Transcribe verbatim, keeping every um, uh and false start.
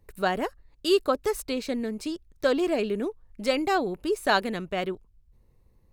ద్వారా ఈ కొత్త స్టేషన్ నుంచి తొలి రైలును జెండా ఊపి సాగనంపారు.